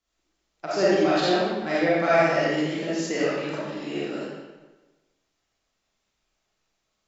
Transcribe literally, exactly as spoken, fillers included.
Outside macam, my grandpa had a different set of income completely alone.